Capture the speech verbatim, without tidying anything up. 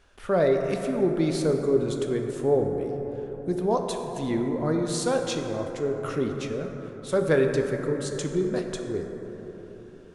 Pray, if you will be so good as to inform me, with what view are you searching after a creature so very difficult to be met with?